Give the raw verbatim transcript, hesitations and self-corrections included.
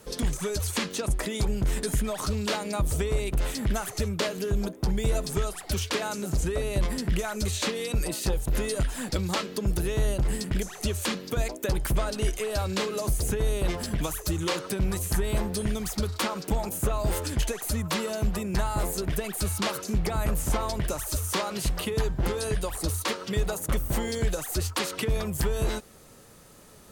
Du willst Features kriegen, ist noch ein langer Weg. Nach dem Battle mit mir wirst du Sterne sehen. Gern geschehen, ich helf dir im Handumdrehen. Gib dir Feedback, deine Quali eher null aus zehn. Was die Leute nicht sehen, du nimmst mit Tampons auf, steckst sie dir in die Nase, denkst es macht einen geilen Sound. Das ist zwar nicht Kill Bill, doch es gibt mir das Gefühl, dass ich dich killen will.